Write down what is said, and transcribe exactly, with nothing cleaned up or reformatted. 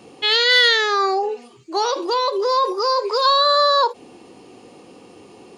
Go, go, go, go, go.